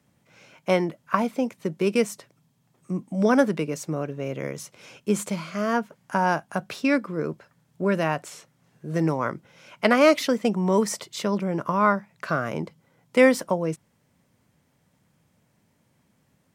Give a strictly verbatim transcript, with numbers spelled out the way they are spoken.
And I think the biggest, one of the biggest motivators is to have a, a peer group where that's the norm. And I actually think most children are kind. There's always